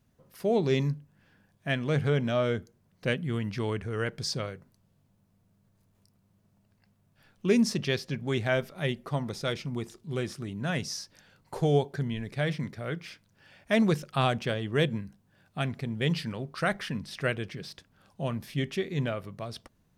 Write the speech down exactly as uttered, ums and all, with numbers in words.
fall in and let her know that you enjoyed her episode. Lynn suggested we have a conversation with Leslie Nace, core communication coach, and with R J Redden, unconventional traction strategist, on future InnovaBuzz.